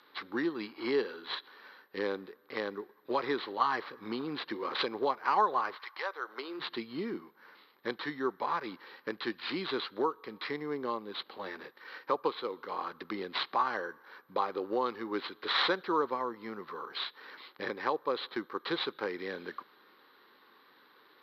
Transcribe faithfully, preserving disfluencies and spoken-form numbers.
really is, and and what his life means to us, and what our life together means to you and to your body and to Jesus' work continuing on this planet. Help us, oh God, to be inspired by the one who is at the center of our universe, and help us to participate in the